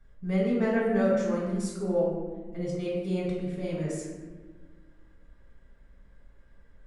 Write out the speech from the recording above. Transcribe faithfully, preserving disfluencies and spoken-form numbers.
Many men of note joined his school, and his name began to be famous.